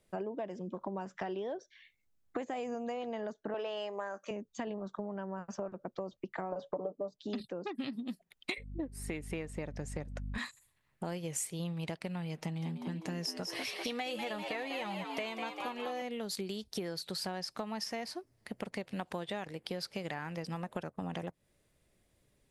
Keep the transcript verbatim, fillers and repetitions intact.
a lugares un poco más cálidos, pues ahí es donde vienen los problemas, que salimos como una mazorca, todos picados por los mosquitos. Sí, sí, es cierto, es cierto. Oye, sí, mira que no había tenido en cuenta esto. Y me dijeron que había un tema con lo de los líquidos. ¿Tú sabes cómo es eso? Que porque no puedo llevar líquidos que grandes, no me acuerdo cómo era la...